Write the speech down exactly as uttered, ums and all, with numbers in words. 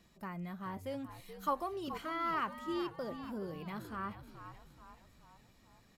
กันนะคะซึ่งเขาก็มีภาพที่เปิดเผยนะคะ